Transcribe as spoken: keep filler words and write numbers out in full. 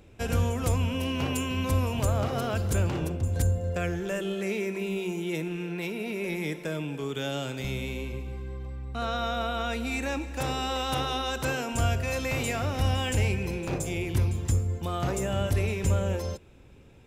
തള്ളല്ലേ നീ എന്നെ തമ്പുരാനേ ആയിരം കാതമകലെയാണെങ്കിലും മായാതെ